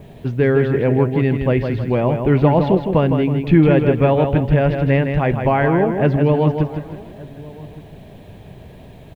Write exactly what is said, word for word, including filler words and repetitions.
There's uh, working in place as well. There's also funding to uh, develop and test an antiviral as well as to